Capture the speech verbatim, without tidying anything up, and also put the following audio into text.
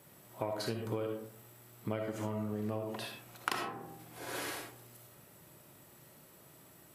aux input, microphone remote,